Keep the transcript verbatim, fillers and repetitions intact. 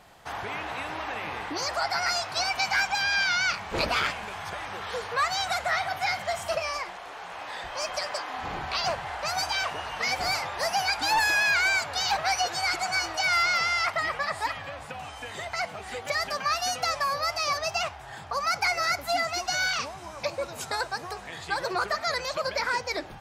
見事な一騎打ちだぜー。マリンがだいぶ強くしてる。え、ちょっとえ、やめて。まず無事だけはゲームできなくなっちゃう。ちょっとマリンさんのおもたやめて。おもたの圧やめて。ちょっとなんか股から猫の手生えてる。